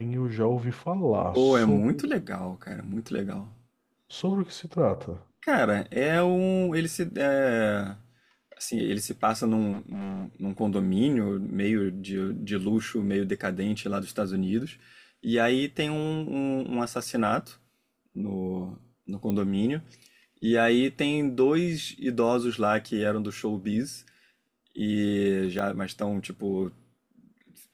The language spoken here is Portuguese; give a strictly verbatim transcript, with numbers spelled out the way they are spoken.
Eu já ouvi falar. Pô, é muito Sobre, legal, cara, muito legal. sobre o que se trata? Cara, é um. Ele se. É, assim, ele se passa num, num, num condomínio meio de, de luxo, meio decadente lá dos Estados Unidos. E aí tem um, um, um assassinato no, no condomínio. E aí tem dois idosos lá que eram do showbiz e já, mas estão, tipo,